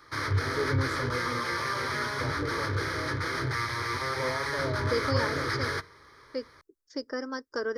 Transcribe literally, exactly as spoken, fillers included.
देखो यार, फिक्र मत करो।